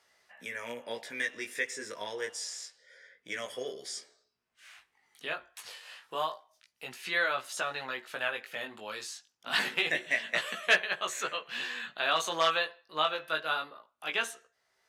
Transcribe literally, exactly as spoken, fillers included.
you know, ultimately fixes all its, you know, holes. Yep. Well, in fear of sounding like fanatic fanboys, I also, I also love it, love it. But um, I guess